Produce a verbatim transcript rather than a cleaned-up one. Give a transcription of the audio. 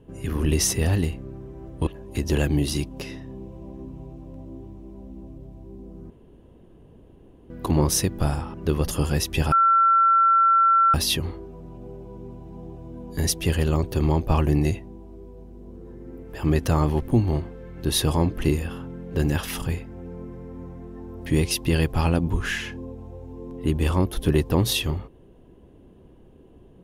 et vous laisser aller, et de la musique. Commencez par de votre respiration. Inspirez lentement par le nez, permettant à vos poumons de se remplir d'un air frais, puis expirez par la bouche, libérant toutes les tensions